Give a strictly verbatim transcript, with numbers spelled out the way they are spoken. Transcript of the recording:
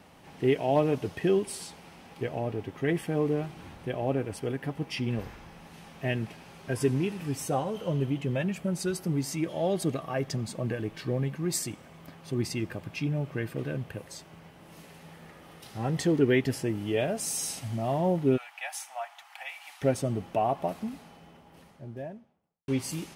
They ordered the Pils, they ordered a Greyfelder, they ordered as well a Cappuccino. And as an immediate result on the video management system, we see also the items on the electronic receipt. So we see the Cappuccino, Greyfelder and Pils. Until the waiter says yes, now the guests like to pay. You press on the bar button and then we see